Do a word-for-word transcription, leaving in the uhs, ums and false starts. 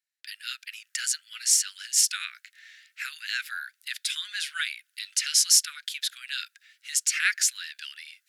and up, and he doesn't want to sell his stock. However, if Tom is right and Tesla stock keeps going up, his tax liability